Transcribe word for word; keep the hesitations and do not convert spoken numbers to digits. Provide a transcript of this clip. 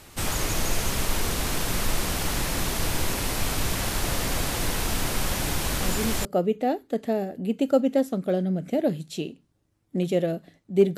आधुनिक कविता तथा गीति कविता संकलन मध्य रही निजर दीर्घ